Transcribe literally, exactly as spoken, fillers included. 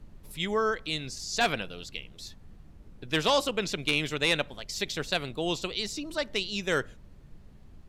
fewer in seven of those games. There's also been some games where they end up with like six or seven goals, so it seems like they either